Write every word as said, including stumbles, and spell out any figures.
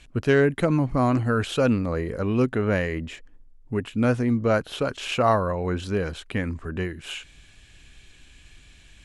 But there had come upon her suddenly a look of age, which nothing but such sorrow as this can produce.